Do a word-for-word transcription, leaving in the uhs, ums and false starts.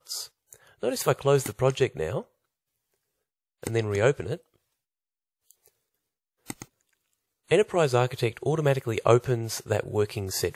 Notice if I close the project now and then reopen it, Enterprise Architect automatically opens that working set